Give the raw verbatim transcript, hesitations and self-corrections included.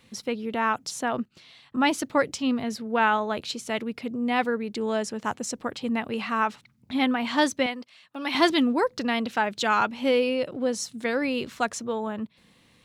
was figured out. So my support team as well, like she said, we could never be doulas without the support team that we have. And my husband, when my husband worked a nine to five job, he was very flexible and